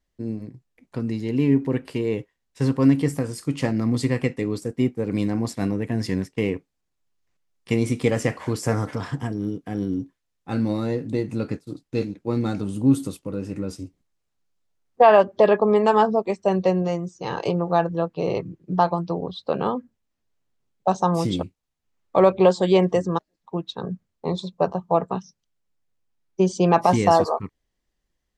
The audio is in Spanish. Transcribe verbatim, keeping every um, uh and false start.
mm, con D J Libby porque se supone que estás escuchando música que te gusta a ti y termina mostrándote canciones que, que ni siquiera se ajustan a tu- al, al, al modo de, de lo que tú, del, o más los gustos, por decirlo así. Claro, te recomienda más lo que está en tendencia en lugar de lo que va con tu gusto, ¿no? Pasa mucho. Sí, O lo que los oyentes más escuchan en sus plataformas. Sí, sí, me ha sí, eso es pasado. correcto.